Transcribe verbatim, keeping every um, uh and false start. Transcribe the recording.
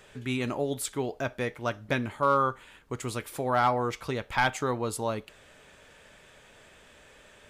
Be an old school epic like Ben-Hur, which was like four hours. Cleopatra was like